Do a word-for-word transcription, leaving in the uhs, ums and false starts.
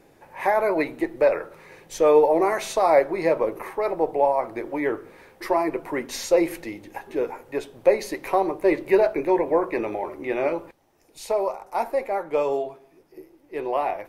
How do we get better? So on our site, we have an incredible blog that we are trying to preach safety, just basic common things. Get up and go to work in the morning, you know? So I think our goal in life